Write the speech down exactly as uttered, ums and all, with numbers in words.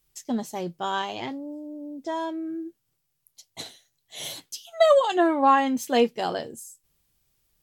just going to say bye. And um, do you know what an Orion slave girl is?